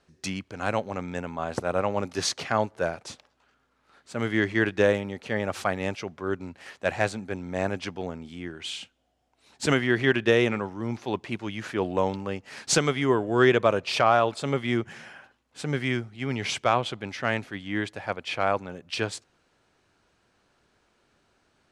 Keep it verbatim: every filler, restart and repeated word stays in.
deep, and I don't want to minimize that. I don't want to discount that. Some of you are here today and you're carrying a financial burden that hasn't been manageable in years. Some of you are here today and in a room full of people you feel lonely. Some of you are worried about a child. Some of you, some of you, you and your spouse have been trying for years to have a child and it just